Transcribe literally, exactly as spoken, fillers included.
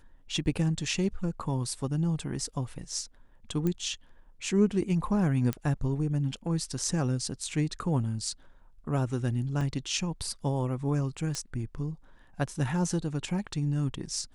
she began to shape her course for the notary's office, to which, shrewdly inquiring of apple women and oyster sellers at street corners, rather than in lighted shops or of well-dressed people, at the hazard of attracting notice,